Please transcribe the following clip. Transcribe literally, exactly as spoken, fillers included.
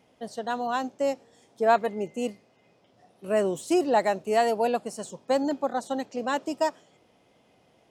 Mencionamos antes que va a permitir reducir la cantidad de vuelos que se suspenden por razones climáticas